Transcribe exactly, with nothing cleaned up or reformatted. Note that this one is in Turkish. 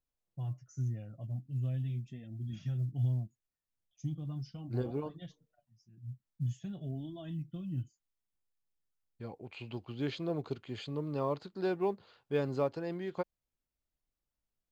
Mantıksız yani. Adam uzaylı gibi bir şey yani. Bu dünyanın olamaz. Çünkü adam şu an babamla LeBron aynı yaşta neredeyse. Düşünsene oğlunla aynı ligde oynuyorsun. ya otuz dokuz yaşında mı kırk yaşında mı ne artık LeBron ve yani zaten en büyük